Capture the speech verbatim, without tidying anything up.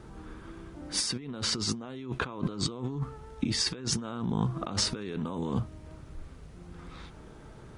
Svi nas znaju kao da zovu i sve znamo, a sve je novo.